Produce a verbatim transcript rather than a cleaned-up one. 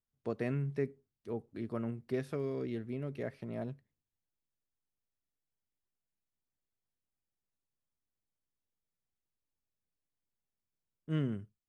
potente o- y con un queso y el vino queda genial. Mm.